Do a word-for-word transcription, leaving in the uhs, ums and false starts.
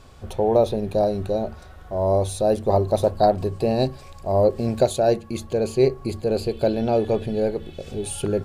थोड़ा सा इनका इनका और साइज़ को हल्का सा काट देते हैं और इनका साइज़ इस तरह से इस तरह से कर लेना। उसका फिर जो है सिलेक्ट